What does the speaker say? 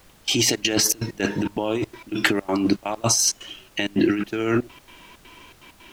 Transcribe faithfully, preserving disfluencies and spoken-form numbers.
He suggested that the boy look around the palace and return